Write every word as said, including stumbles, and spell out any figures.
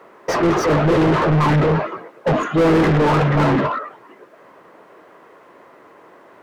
With submarine commander of World War One.